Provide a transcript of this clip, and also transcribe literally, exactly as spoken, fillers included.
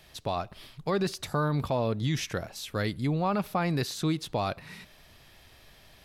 spot, or this term called eustress, right? You want to find this sweet spot